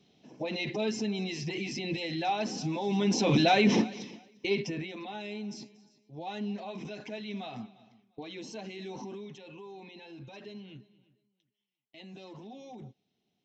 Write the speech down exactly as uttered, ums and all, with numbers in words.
When a person is in their last moments of life, it reminds one of the kalima. وَيُسَهِّلُ خُرُوجَ الرُّوحِ مِنَ الْبَدَنِ. And the ruh